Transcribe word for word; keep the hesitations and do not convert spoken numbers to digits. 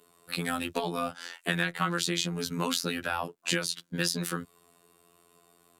working on Ebola, and that conversation was mostly about just misinformation.